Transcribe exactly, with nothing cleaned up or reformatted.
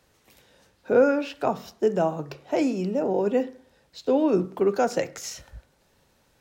Hør skafte dag, hele året, stå opp klokka seks.